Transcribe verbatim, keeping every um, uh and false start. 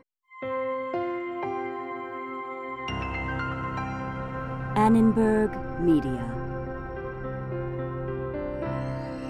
Annenberg Media.